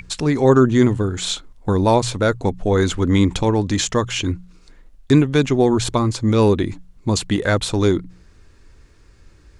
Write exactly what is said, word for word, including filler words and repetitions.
vastly ordered universe, where loss of equipoise would mean total destruction, individual responsibility must be absolute.